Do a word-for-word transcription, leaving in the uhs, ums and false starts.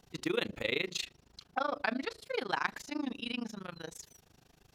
you doing, Paige? Oh, I'm just relaxing and eating some of this